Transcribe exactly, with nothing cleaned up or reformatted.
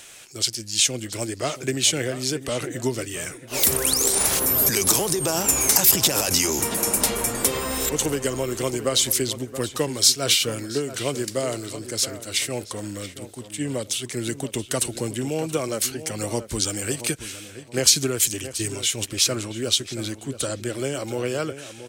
Dans cette édition du Grand Débat, l'émission est réalisée par Hugo Vallière. Le Grand Débat, Africa Radio. Retrouvez également le Grand Débat sur facebook.com slash le Grand Débat. Nous avons une salutations comme de coutume à tous ceux qui nous écoutent aux quatre coins du monde, en Afrique, en Europe, aux Amériques. Merci de leur fidélité. Mention spéciale aujourd'hui à ceux qui nous écoutent à Berlin, à Montréal